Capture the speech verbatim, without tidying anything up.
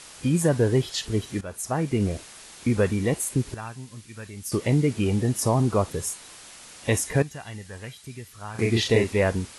Dieser Bericht spricht über zwei Dinge: über die letzten Plagen und über den zu Ende gehenden Zorn Gottes. Es könnte eine berechtigte Frage gestellt werden: